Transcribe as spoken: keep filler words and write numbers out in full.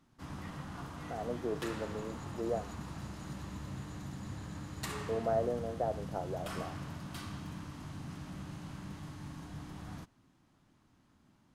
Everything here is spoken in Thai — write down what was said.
หาหนังสือพิมพ์วันนี้หรือยังรู้ไหมเรื่องนั้นกลายเป็นข่าวใหญ่แล้ว